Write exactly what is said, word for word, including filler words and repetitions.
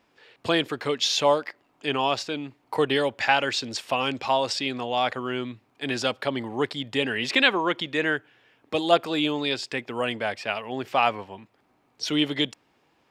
Playing for Coach Sark in Austin, Cordero Patterson's fine policy in the locker room, and his upcoming rookie dinner. He's going to have a rookie dinner, but luckily he only has to take the running backs out, only five of them. So we have a good